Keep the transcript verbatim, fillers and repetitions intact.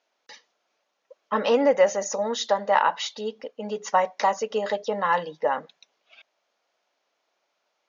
Am Ende der Saison stand der Abstieg in die zweitklassige Regionalliga.